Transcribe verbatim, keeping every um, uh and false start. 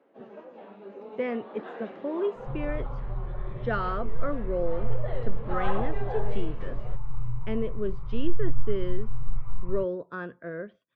then it's the Holy Spirit's job or role to bring us to Jesus. And it was Jesus's role on earth